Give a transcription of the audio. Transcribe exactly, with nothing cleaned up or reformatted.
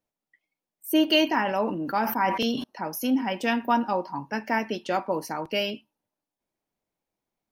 司機大佬唔該快啲，頭先喺將軍澳唐德街跌左部手機